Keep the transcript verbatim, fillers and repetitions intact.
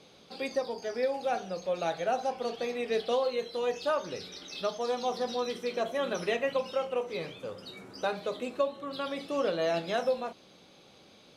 Piste porque voy jugando con la grasa, proteína y de todo y esto es estable. No podemos hacer modificaciones, habría que comprar otro pienso. Tanto que compro una mixtura, le añado más